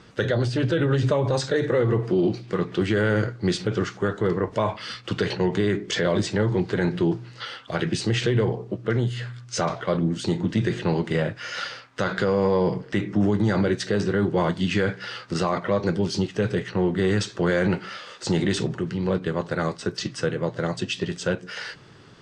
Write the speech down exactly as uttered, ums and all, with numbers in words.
Tak já myslím, že to je důležitá otázka i pro Evropu, protože my jsme trošku jako Evropa tu technologii přejali z jiného kontinentu a kdybychom šli do úplných základů vzniku té technologie, tak uh, ty původní americké zdroje uvádí, že základ nebo vznik té technologie je spojen s někdy s obdobím let devatenáct set třicet, devatenáct set čtyřicet.